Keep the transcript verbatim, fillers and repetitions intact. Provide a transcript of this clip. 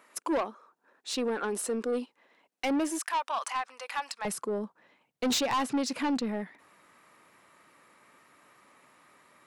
"School," she went on simply, "and Missus Carr-Boldt happened to come to my school, and she asked me to come to her."